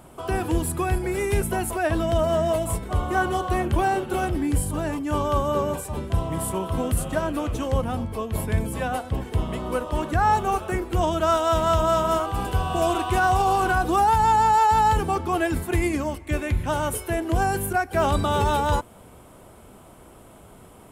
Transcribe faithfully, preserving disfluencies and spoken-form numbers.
Te busco en mis desvelos, ya no te encuentro en mis sueños. Mis ojos ya no lloran tu ausencia, mi cuerpo ya no te implora, porque ahora duermo con el frío que dejaste en nuestra cama.